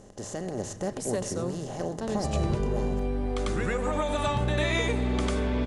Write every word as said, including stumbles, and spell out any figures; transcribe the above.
Descending a step or two, so. he held that tight.